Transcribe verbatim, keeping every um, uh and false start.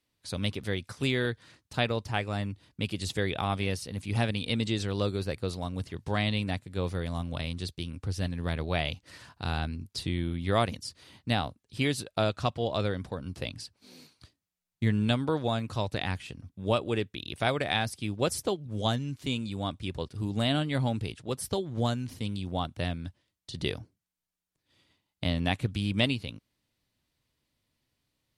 So make it very clear, title, tagline, make it just very obvious. And if you have any images or logos that goes along with your branding, that could go a very long way in just being presented right away um, to your audience. Now, here's a couple other important things. Your number one call to action, what would it be? If I were to ask you, what's the one thing you want people to, who land on your homepage, what's the one thing you want them to do? And that could be many things.